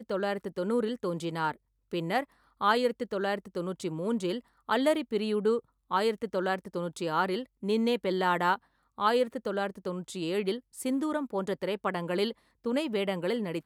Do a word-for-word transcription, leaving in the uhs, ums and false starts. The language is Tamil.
தொள்ளாயிரத்து தொண்ணூறில் தோன்றினார், பின்னர் ஆயிரத்து தொள்ளாயிரத்து தொண்ணூற்றி மூன்றில் அல்லரி பிரியுடு, ஆயிரத்து தொள்ளாயிரத்து தொண்ணூற்றி ஆறில் நின்னே பெல்லாடா, ஆயிரத்து தொள்ளாயிரத்து தொண்ணூற்றி ஏழில் சிந்தூரம் போன்ற திரைப்படங்களில் துணை வேடங்களில் நடித்தார்.